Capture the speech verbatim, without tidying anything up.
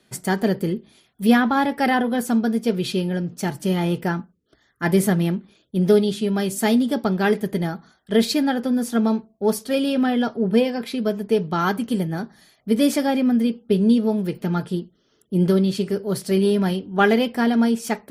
പശ്ചാത്തലത്തിൽ വ്യാപാര കരാറുകൾ സംബന്ധിച്ച വിഷയങ്ങളും ചർച്ചയായേക്കാം. അതേസമയം ഇന്തോനേഷ്യയുമായി സൈനിക പങ്കാളിത്തത്തിന് റഷ്യ നടത്തുന്ന ശ്രമം ഓസ്ട്രേലിയയുമായുള്ള ഉഭയകക്ഷി ബന്ധത്തെ ബാധിക്കില്ലെന്ന് വിദേശകാര്യമന്ത്രി പെന്നി വോങ് വ്യക്തമാക്കി. ഇന്തോനേഷ്യയ്ക്ക് ഓസ്ട്രേലിയയുമായി വളരെ കാലമായി ശക്ത